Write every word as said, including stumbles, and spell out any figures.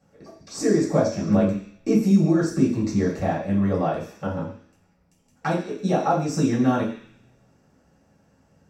serious question. Mm-hmm. Like, if you were speaking to your cat in real life, uh-huh. I yeah, obviously you're not.